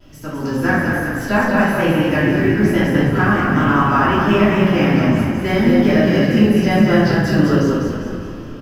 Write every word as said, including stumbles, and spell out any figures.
Civil deserves. Start by saving thirty-three percent of time on all body care and candles. Then get a fifteen cent bunch of tulips.